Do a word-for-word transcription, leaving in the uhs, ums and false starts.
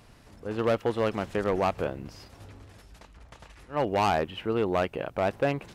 Laser rifles are like my favorite weapons. I don't know why, I just really like it. But I think